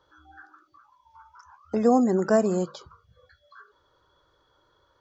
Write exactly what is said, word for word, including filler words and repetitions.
люмен гореть